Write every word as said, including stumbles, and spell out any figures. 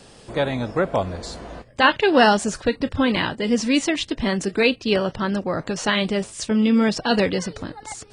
getting a grip on this. Doctor Wells is quick to point out that his research depends a great deal upon the work of scientists from numerous other disciplines.